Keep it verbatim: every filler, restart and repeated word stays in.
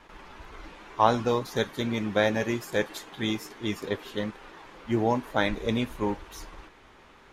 Although searching in binary search trees is efficient, you won't find any fruits.